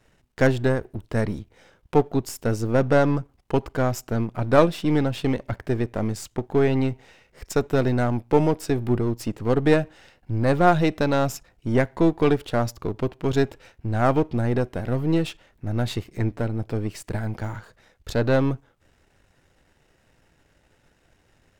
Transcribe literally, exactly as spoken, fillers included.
každé úterý. Pokud jste s webem, podcastem a dalšími našimi aktivitami spokojeni, chcete-li nám pomoci v budoucí tvorbě, neváhejte nás jakoukoliv částkou podpořit, návod najdete rovněž na našich internetových stránkách. Předem